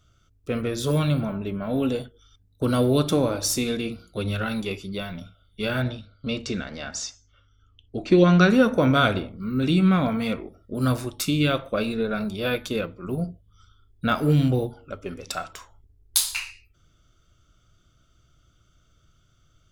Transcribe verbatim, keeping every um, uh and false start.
Pembezoni mwa mlima ule kuna uoto wa asili wenye rangi ya kijani, yaani miti na nyasi. Ukiuangalia kwa mbali, mlima wa Meru unavutia kwa ile rangi yake ya bluu na umbo la pembe tatu.